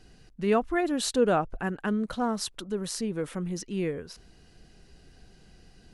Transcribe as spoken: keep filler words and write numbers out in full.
The operator stood up and unclasped the receiver from his ears.